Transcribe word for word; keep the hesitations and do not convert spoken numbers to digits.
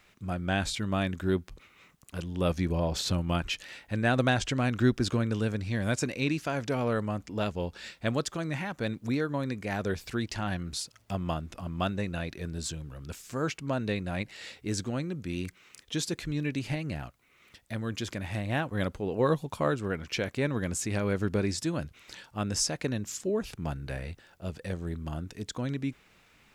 my mastermind group. I love you all so much. And now the mastermind group is going to live in here. And that's an eighty-five dollars a month level. And what's going to happen, we are going to gather three times a month on Monday night in the Zoom room. The first Monday night is going to be just a community hangout. And we're just going to hang out. We're going to pull the Oracle cards. We're going to check in. We're going to see how everybody's doing. On the second and fourth Monday of every month, it's going to be